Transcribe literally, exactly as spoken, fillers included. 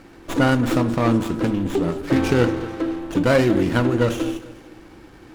Understand sometimes opinions about the future. Today we have with us